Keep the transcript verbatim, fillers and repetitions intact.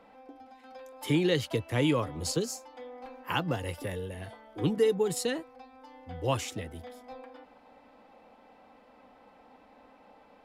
Tinglashga tayyormisiz? Ha, barakalla. Unday bo'lsa, boshladik.